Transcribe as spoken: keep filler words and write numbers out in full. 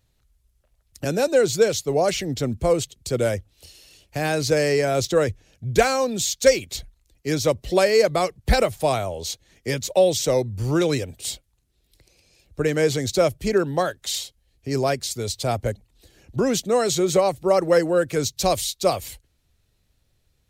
And then there's this. The Washington Post today has a uh, story. Downstate is a play about pedophiles. It's also brilliant. Pretty amazing stuff. Peter Marks, he likes this topic. Bruce Norris's off-Broadway work is tough stuff.